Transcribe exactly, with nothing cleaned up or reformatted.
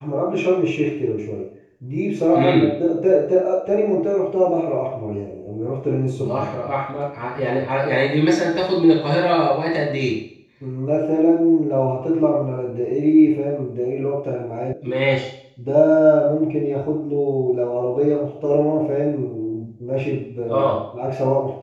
احمر قبل شرم الشيخ كده بشويه. دي بصراحه امم ت- ت- ت- تاني منطقه رحتها بحر احمر، يعني لما رحت العين السخنه. بحر احمر، ع- يعني ع- يعني دي مثلا تاخد من القاهره وقت قد ايه؟ مثلا لو هتطلع من على الدائري، فاهم الدائري اللي هو بتاع المعادي ماشي. ده، ممكن ياخد له لو عربيه محترمه، فاهم ماشي ب- اه. معاك سواق محترم،